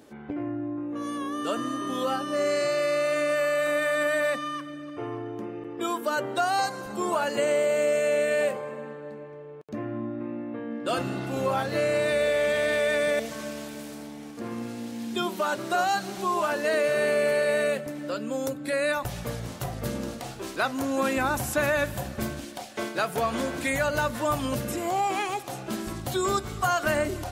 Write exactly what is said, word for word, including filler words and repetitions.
Don Kuale, Duva Don Kuale, Don Kuale, Duva Don Kuale. Donne mon cœur, l'amour et un sève, la voix mon cœur, la voix mon tête, tout pareil.